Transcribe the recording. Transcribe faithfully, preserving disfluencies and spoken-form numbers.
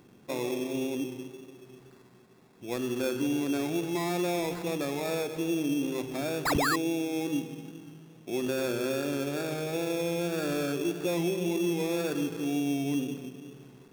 والذين هم على صلواتهم يحافظون أولئك هم الوارثون